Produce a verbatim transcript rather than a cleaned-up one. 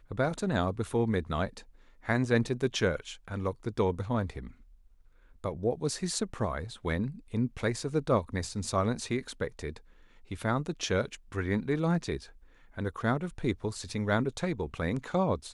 About an hour before midnight, Hans entered the church and locked the door behind him. But what was his surprise when, in place of the darkness and silence he expected, he found the church brilliantly lighted, and a crowd of people sitting round a table playing cards.